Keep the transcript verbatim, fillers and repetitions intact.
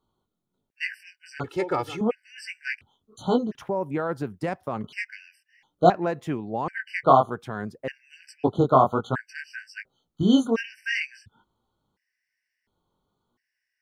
on kickoffs. You were losing like ten to twelve yards of depth on kickoff. That led to longer kickoff returns and multiple kickoff returns. These little things